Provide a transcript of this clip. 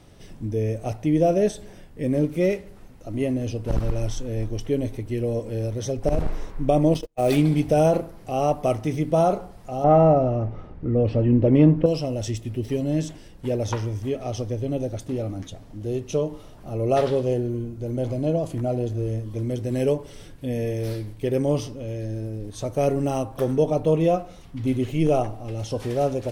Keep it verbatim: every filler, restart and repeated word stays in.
de actividades en el que, también es otra de las eh, cuestiones que quiero eh, resaltar, vamos a invitar a participar a los ayuntamientos, a las instituciones y a las asoci- asociaciones de Castilla-La Mancha. De hecho, a lo largo del, del mes de enero, a finales de, del mes de enero, eh, queremos eh, sacar una convocatoria dirigida a la sociedad de